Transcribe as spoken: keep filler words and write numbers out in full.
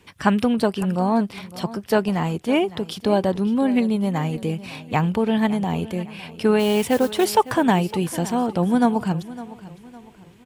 감동적인 건 적극적인 아이들, 또 기도하다 눈물 흘리는 아이들, 양보를 하는 아이들, 교회에 새로 출석한 아이도 있어서 너무너무 감사합니다.